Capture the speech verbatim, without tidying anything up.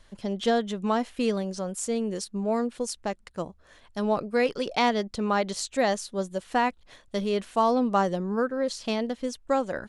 can judge of my feelings on seeing this mournful spectacle, and what greatly added to my distress was the fact that he had fallen by the murderous hand of his brother.